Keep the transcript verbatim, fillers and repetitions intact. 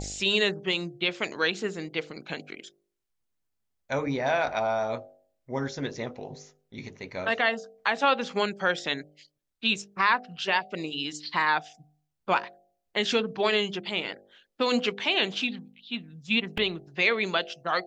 seen as being different races in different countries. Oh yeah. Uh, what are some examples you could think of? Like I, I saw this one person, she's half Japanese, half black, and she was born in Japan. So in Japan, she's she's viewed as being very much dark